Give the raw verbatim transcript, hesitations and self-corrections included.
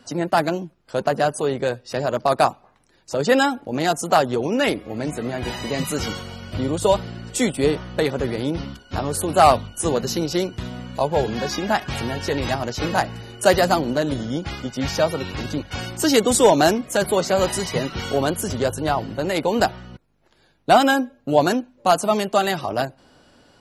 今天大纲和大家做一个小小的报告。首先呢，我们要知道由内我们怎么样去提炼自己，比如说拒绝背后的原因，然后塑造自我的信心，包括我们的心态，怎么样建立良好的心态，再加上我们的礼仪以及销售的途径，这些都是我们在做销售之前，我们自己要增加我们的内功的。然后呢，我们把这方面锻炼好了，